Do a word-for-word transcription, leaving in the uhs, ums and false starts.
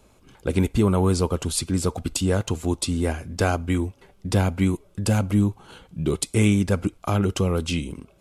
Lakini pia unaweza ukatusikiliza kupitia tovuti ya double-u double-u double-u dot a w r dot org.